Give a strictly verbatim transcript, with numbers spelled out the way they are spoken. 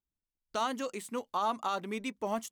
ਤਾਂ ਜੋ ਇਸਨੂੰ ਆਮ ਆਦਮੀ ਦੀ ਪਹੁੰਚ